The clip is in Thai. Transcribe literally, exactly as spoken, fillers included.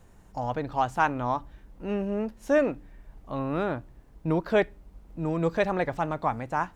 อ๋อเป็นคอสั้นเนาะอือฮึซึ่งเออหนูเคยหนูหนูเคยทำอะไรกับฟันมาก่อนไหมจ๊ะ